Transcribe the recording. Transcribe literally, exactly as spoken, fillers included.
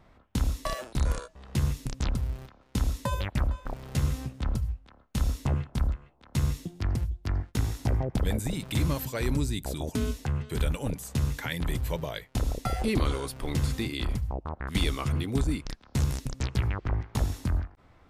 Wenn Sie GEMA-freie Musik suchen, führt an uns kein Weg vorbei. gemalos punkt de. Wir machen die Musik.